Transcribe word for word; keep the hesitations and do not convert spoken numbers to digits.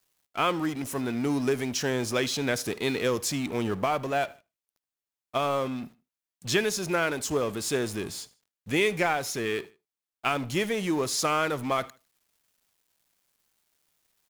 I'm reading from the New Living Translation. That's the N L T on your Bible app. Um, Genesis nine and twelve, it says this. Then God said, I'm giving you a sign of my